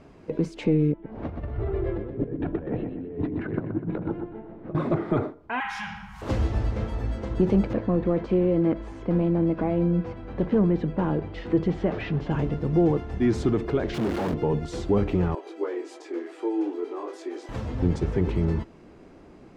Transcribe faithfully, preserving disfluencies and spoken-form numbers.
It was true. Action! You think about World War Two and it's the men on the ground. The film is about the deception side of the war. These sort of collection of odd bods working out ways to fool the Nazis into thinking